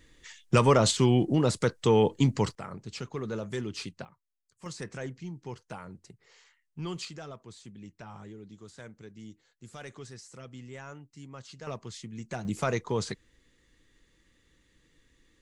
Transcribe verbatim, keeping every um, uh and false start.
lavora su un aspetto importante, cioè quello della velocità, forse tra i più importanti. Non ci dà la possibilità, io lo dico sempre, di, di fare cose strabilianti, ma ci dà la possibilità di fare cose